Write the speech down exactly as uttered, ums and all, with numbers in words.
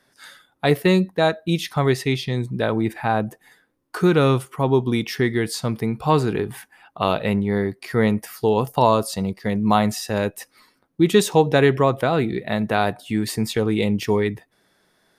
I think that each conversation that we've had could have probably triggered something positive uh, in your current flow of thoughts and your current mindset. We just hope that it brought value and that you sincerely enjoyed